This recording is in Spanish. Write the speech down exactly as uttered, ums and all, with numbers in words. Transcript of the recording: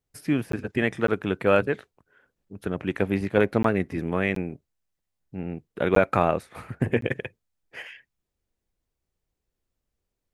Si usted ya tiene claro que lo que va a hacer, usted no aplica física electromagnetismo en mm, algo de acabados.